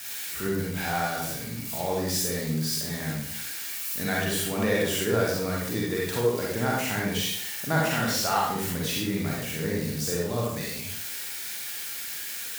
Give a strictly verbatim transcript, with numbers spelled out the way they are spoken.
proven path and all these things. And and I just, one day I just realized, I'm like, dude, they told, like, they're not trying to, sh- they're not trying to stop me from achieving my dreams. They love me.